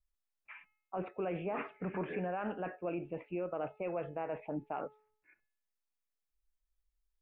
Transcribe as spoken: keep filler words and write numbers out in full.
Els col·legiats proporcionaran l'actualització de les seues dades censals.